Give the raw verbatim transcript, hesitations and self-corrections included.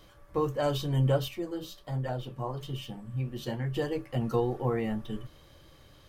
Both as an industrialist and as a politician, he was energetic and goal-oriented.